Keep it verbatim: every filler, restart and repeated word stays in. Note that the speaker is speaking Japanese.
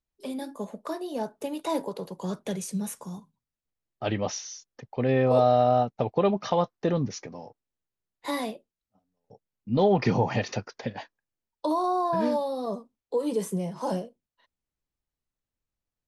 え、なんか他にやってみたいこととかあったりしますか？あります。で、これお、は、多分これも変わってるんですけど、はい。農業をやりたくて。おー、お、いいですね。はい。